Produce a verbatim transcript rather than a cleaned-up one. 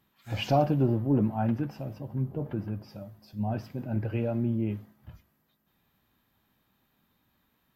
Er startete sowohl im Einsitzer als auch im Doppelsitzer, zumeist mit Andrea Millet.